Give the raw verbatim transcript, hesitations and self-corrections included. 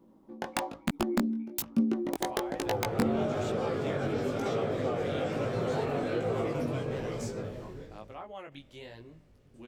Uh, but I want to begin with